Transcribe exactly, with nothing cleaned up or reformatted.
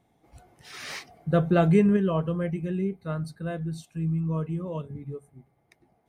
The plugin will automatically transcribe the streaming audio or video feed.